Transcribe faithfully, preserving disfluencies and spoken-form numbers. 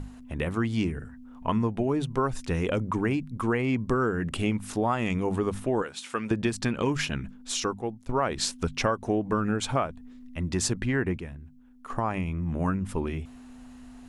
And every year, on the boy's birthday, a great gray bird came flying over the forest from the distant ocean, circled thrice the charcoal burner's hut, and disappeared again, crying mournfully.